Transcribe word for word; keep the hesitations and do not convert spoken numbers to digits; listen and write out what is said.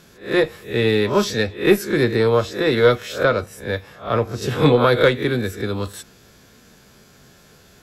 で、えー、もしね、デスクで電話して予約したらですね、あの、こちらも毎回言ってるんですけども、